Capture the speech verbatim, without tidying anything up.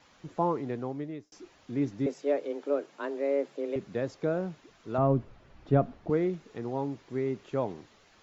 Found in the nominees list this year include Andre Philippe Desker, Lau Chiap Kway, and Wong Kwei Cheong.